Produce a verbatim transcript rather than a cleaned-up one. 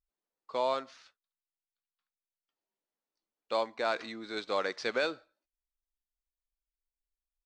conf tomcat users.xml.